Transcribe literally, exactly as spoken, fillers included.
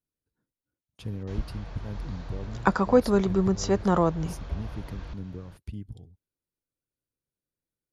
А какой твой любимый цвет народный?